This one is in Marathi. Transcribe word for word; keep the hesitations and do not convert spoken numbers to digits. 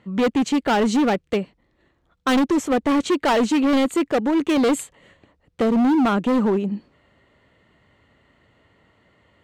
तब्येतीची काळजी वाटते आणि तू स्वतःची काळजी घेण्याचे कबूल केलेस तर मी मागे होईन.